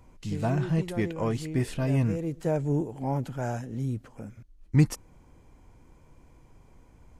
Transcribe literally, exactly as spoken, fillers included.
Die Wahrheit wird euch befreien. Mit